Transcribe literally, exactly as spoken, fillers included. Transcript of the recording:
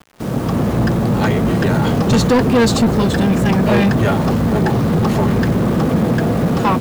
I, yeah. Just don't get us too close to anything, okay? Uh, yeah.